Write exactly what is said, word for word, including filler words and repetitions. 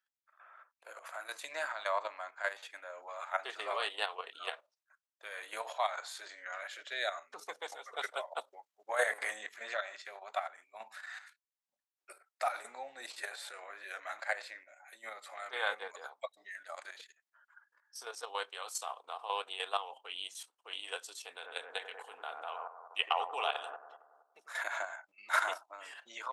对，反正今天还聊得蛮开心的，我还知道。我也一样，我也一样。对，优化的事情原来是这样的，我不知道。我我也给你分享一些我打零工、打零工的一些事，我也蛮开心的，因为我从来没有跟别人聊这些。是是，我也比较少，然后你也让我回忆回忆了之前的那那个困难，然后也熬过来了。那以后